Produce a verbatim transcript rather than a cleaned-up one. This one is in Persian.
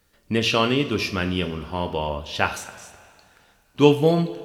نشانه دشمنی اونها با شخص است. دوم،